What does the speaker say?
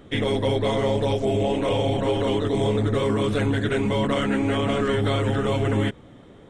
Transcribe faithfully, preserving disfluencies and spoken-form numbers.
Go go go go go go go go go go go go go and make it in more than another.